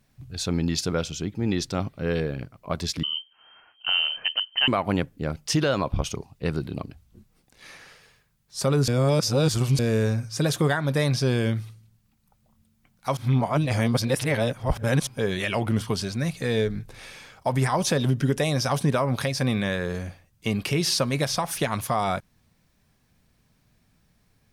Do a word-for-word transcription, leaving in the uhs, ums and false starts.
som minister versus ikke minister, øh, og det slik. Baggrund, jeg, jeg tillader mig at påstå, jeg ved lidt om det. Således, så, så, så, så lad os gå i gang med dagens øh, afsnit. Jeg har jo sådan lidt øh, ja, lovgivningsprocessen, ikke? Øh, og vi har aftalt, at vi bygger dagens afsnit op omkring sådan en, øh, en case, som ikke er så fjern fra